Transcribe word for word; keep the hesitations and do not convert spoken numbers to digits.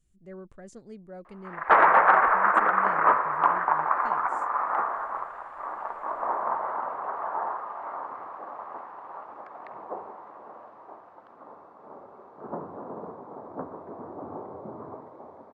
They were presently broken in upon by the appearance of a man with a very bright face.